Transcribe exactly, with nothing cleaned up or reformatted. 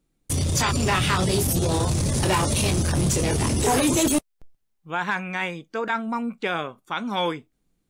talking about how they feel about him coming to their backyard. Và hàng ngày tôi đang mong chờ phản hồi